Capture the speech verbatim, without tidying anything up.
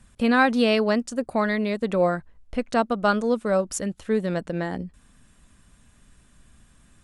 Thénardier went to the corner near the door, picked up a bundle of ropes and threw them at the men.